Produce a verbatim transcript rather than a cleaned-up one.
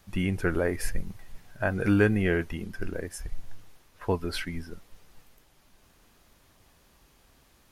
deinterlacing and linear deinterlacing for this reason.